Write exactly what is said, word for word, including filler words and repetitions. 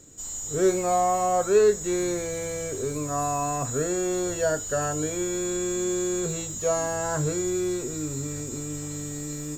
Inga reji inga re yakani hijahi